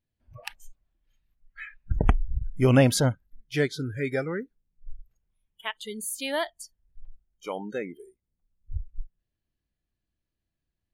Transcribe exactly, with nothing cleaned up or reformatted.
Your name, sir? Jackson Hay Gallery. Catherine Stewart. John Davey.